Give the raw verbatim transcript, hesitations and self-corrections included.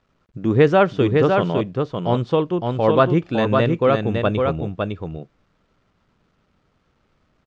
দুহেজাৰ চৈধ্য চনত অঞ্চলটোত সৰ্বাধিক লেনদেন কৰা কোম্পানীসমূহ